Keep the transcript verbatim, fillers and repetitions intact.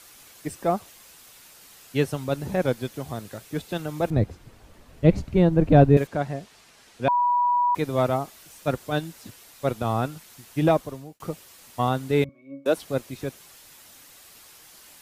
किसका? ये संबंध है रजत चौहान का। क्वेश्चन नंबर नेक्स्ट नेक्स्ट के अंदर क्या दे रखा है? के द्वारा सरपंच, प्रधान, जिला प्रमुख मानदेय दस प्रतिशत